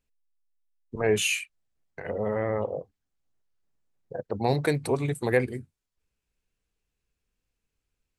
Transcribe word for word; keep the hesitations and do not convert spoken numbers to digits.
ماشي. آه... طب ممكن تقول لي في مجال ايه؟